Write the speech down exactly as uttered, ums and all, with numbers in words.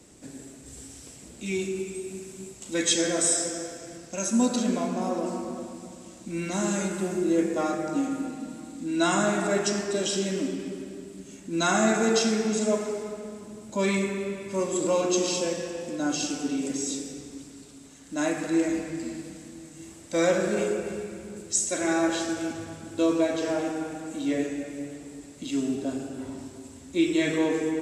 I večeras razmotrimo malo najdublje patnje, najveću težinu, najveći uzrok koji prouzročiše naši grijesi. Najprije, prvi strašni događaj je Juda i njegov